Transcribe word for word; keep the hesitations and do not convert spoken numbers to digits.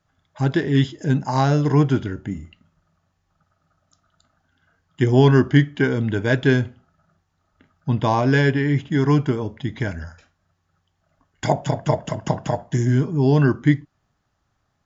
hatte ich een aalrudde erbij. Die honer piekte om de wette und da legde ich die Rute op die Kenner. Tok, tok, tok, tok, tok, tok, die honer piekte